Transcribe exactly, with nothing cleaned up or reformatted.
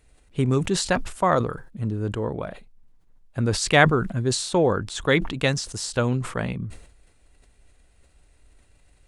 He moved a step farther into the doorway, and the scabbard of his sword scraped against the stone frame.